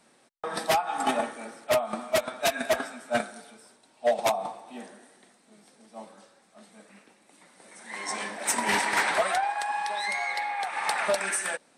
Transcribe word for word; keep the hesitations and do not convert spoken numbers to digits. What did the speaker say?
responded to me like this, um, but then ever since then it was just whole hog here. It was, it was over. Unbitten. That's amazing. That's amazing. All right, you guys have played this.